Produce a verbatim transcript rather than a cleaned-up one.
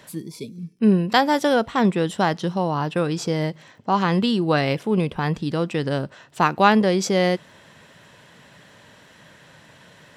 死刑。嗯，但在这个判决出来之后啊，就有一些包含立委、妇女团体都觉得法官的一些